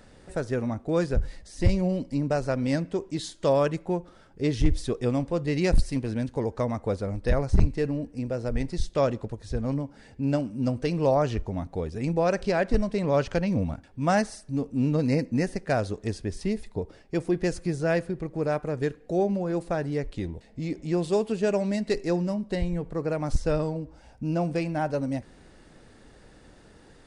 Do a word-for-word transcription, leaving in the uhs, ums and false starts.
fazer uma coisa sem um embasamento histórico egípcio. Eu não poderia simplesmente colocar uma coisa na tela sem ter um embasamento histórico, porque senão não, não, não tem lógica uma coisa. Embora que arte não tem lógica nenhuma. Mas, no, no, nesse caso específico, eu fui pesquisar e fui procurar para ver como eu faria aquilo. E, e os outros, geralmente, eu não tenho programação, não vem nada na minha...